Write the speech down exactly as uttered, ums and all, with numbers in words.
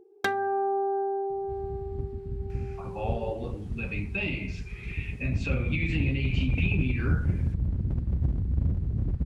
Of all living things. And so using an A T P meter